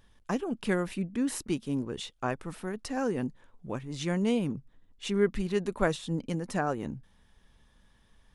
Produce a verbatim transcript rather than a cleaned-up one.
I don't care if you do speak English. I prefer Italian. What is your name?" She repeated the question in Italian.